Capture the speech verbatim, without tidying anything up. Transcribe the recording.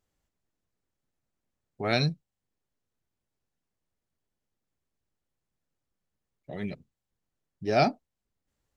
¿Cuál? Ay, no. ¿Ya?